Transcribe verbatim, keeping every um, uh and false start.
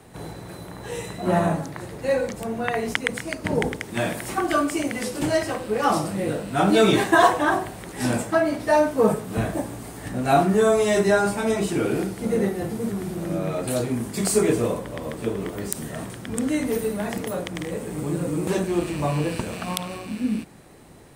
야, 네, 정말 이 시대 최고 네. 참 정치인 이제 끝나셨고요. 네. 남영희 네. 삼입 땅굴 네. 남영희에 대한 삼행시를 기대됩니다. 두구두구. 어, 제가 지금 즉석에서 어, 지어보도록 하겠습니다. 문재인 대표님 하신 것 같은데. 문재인 대표님 지금 마무리했죠. 어.